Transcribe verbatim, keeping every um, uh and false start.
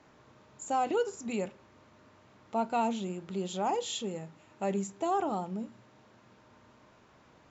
салют сбер покажи ближайшие рестораны